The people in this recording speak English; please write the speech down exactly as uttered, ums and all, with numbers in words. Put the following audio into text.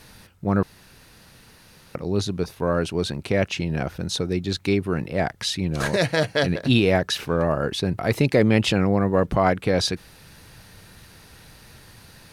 one of Elizabeth Ferrars wasn't catchy enough, and so they just gave her an X, you know, an E X Ferrars. And I think I mentioned on one of our podcasts